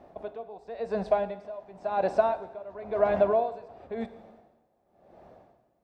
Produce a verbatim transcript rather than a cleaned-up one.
For double, Citizens found himself inside a sight. We've got a ring around the roses. Who's